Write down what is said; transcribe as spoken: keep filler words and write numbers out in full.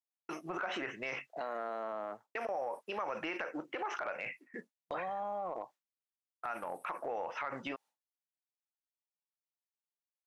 難しいですね。あでも今はデータ売ってますからね。ああの過去さんじゅう